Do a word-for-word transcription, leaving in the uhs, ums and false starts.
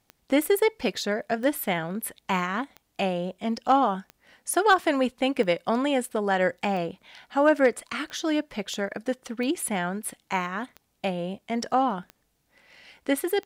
This is a picture of the sounds a, a, and aw. So often we think of it only as the letter A. However, it's actually a picture of the three sounds a, a, and aw. This is a